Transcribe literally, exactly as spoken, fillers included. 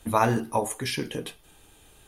Wall aufgeschüttet.